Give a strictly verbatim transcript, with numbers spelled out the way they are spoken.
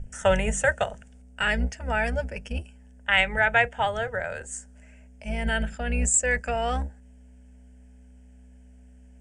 Choni Circle. I'm Tamar Levicki. I'm Rabbi Paula Rose. And on Choni Circle,